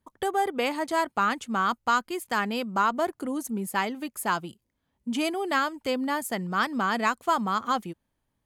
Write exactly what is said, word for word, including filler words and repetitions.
October બે હજાર પાંચમાં પાકિસ્તાને બાબર ક્રૂઝ મિસાઇલ વિકસાવી, જેનું નામ તેમના સન્માનમાં રાખવામાં આવ્યું.